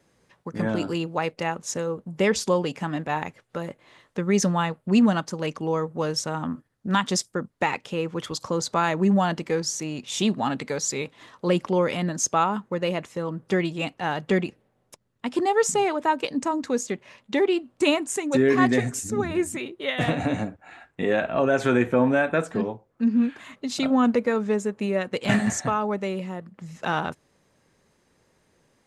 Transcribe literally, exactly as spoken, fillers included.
were completely yeah. wiped out. So they're slowly coming back. But the reason why we went up to Lake Lure was um, not just for Bat Cave, which was close by. We wanted to go see, she wanted to go see Lake Lure Inn and Spa, where they had filmed Dirty, uh, Dirty, I can never say it without getting tongue twisted. Dirty Dancing with Dirty Patrick Dancing. Swayze. Yeah. Yeah. Oh, that's where they filmed that? That's cool. Mm-hmm. And she uh, wanted to go visit the uh, the inn and spa where they had uh,